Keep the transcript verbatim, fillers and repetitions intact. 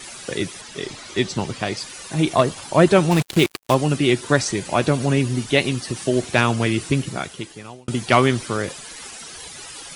but it, it it's not the case. Hey, I, I don't want to kick. I want to be aggressive. I don't want to even be getting to fourth down where you're thinking about kicking. I want to be going for it.